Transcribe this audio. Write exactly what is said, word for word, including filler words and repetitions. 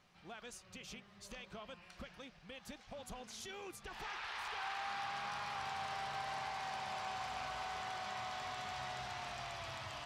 Levis dishing, Stankoven quickly, Minton, holds, holds, shoots, deflects, scores!